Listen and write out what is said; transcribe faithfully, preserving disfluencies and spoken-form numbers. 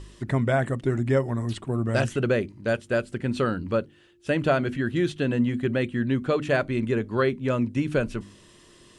to come back up there to get one of those quarterbacks. That's the debate. That's that's the concern. But same time, if you're Houston and you could make your new coach happy and get a great young defensive